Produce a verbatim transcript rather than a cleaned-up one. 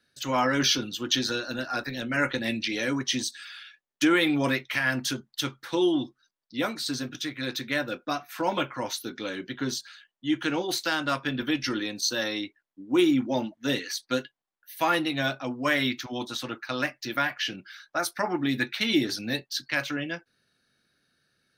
to Our Oceans, which is, a, an, I think, an American N G O, which is doing what it can to, to pull youngsters in particular together, but from across the globe, because you can all stand up individually and say, we want this, but finding a, a way towards a sort of collective action, that's probably the key, isn't it, Katerina?